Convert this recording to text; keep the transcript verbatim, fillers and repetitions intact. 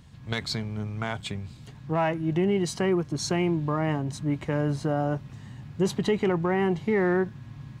mixing and matching. Right, you do need to stay with the same brands because uh, this particular brand here